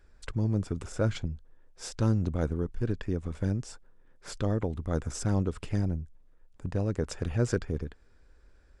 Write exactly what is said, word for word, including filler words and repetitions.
moments of the session, stunned by the rapidity of events, startled by the sound of cannon, the delegates had hesitated.